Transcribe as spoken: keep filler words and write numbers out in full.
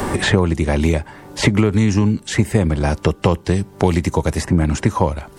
σε όλη τη Γαλλία συγκλονίζουν στη θέμελα το τότε πολιτικό κατεστημένο στη χώρα.